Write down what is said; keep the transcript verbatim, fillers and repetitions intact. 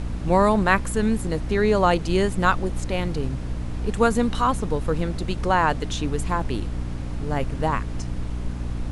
Moral maxims and ethereal ideas notwithstanding, it was impossible for him to be glad that she was happy, like that.